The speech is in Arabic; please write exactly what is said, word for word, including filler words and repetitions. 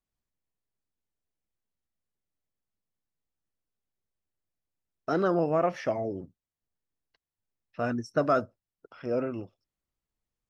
انا ما بعرفش اعوم، فهنستبعد خيار